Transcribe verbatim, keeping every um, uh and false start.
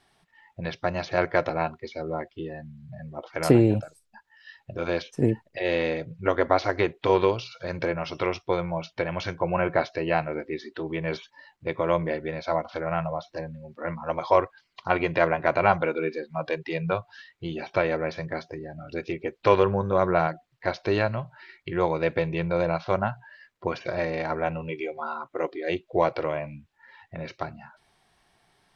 en España sea el catalán que se habla aquí en, en Barcelona, en Sí, Cataluña. Entonces, sí, eh, lo que pasa que todos entre nosotros podemos, tenemos en común el castellano, es decir, si tú vienes de Colombia y vienes a Barcelona no vas a tener ningún problema. A lo mejor alguien te habla en catalán, pero tú le dices no te entiendo y ya está, y habláis en castellano. Es decir, que todo el mundo habla castellano y luego, dependiendo de la zona, pues eh, hablan un idioma propio. Hay cuatro en, en España.